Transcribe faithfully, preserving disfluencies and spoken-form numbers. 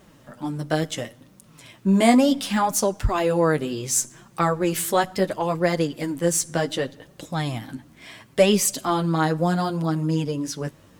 on the budget. Many council priorities are reflected already in this budget plan based on my one-on-one meetings with